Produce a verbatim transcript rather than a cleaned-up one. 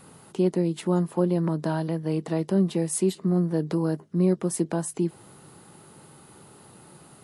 Tjetër i quan folje modale dhe i trajton gjerësisht mund dhe duhet, mirë po sipas tij